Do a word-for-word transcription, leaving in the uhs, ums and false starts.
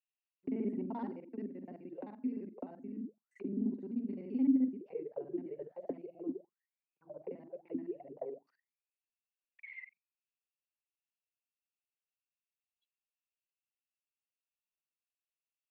desde madre, desde la rápido y fácil, sin muchos ingredientes y que de todas maneras hay algo que no tenga la penalidad de la vida.